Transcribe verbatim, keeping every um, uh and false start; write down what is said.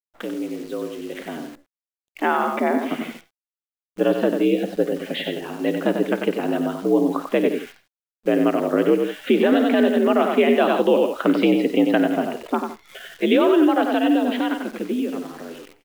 من الزوج اللي خان. اه اوكي. الدراسات دي اثبتت فشلها لانه كانت تركز على ما هو مختلف بين المرأة والرجل. في زمن كانت المرأة في عندها خضوع خمسين ستين سنة فاتت. صح. اليوم المرأة صار عندها مشاركة كبيرة مع الرجل.